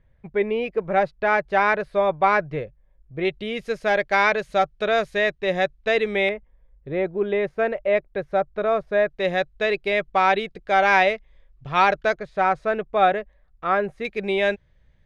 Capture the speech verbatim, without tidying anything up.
कम्पनीक भ्रष्टाचारसँ बाध्य ब्रिटिश सरकार सत्रह सए तेहत्तरिमे रेगुलेशन एक्ट सत्रह सए तेहत्तरिकेँ पारित कराय भारतक शासन पर आंशिक नियन्त्रण